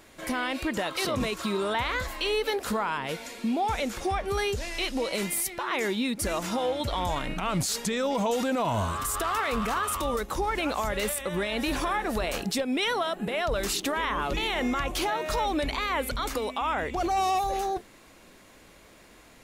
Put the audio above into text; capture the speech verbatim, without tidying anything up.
Kind production. It'll make you laugh, even cry. More importantly, it will inspire you to hold on. I'm still holding on. Starring gospel recording artists Randy Hardaway, Jamila Baylor Stroud, and Michael Coleman as Uncle Art. Hello.